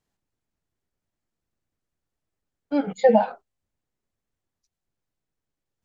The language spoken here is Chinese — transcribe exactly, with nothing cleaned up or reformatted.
嗯，是的。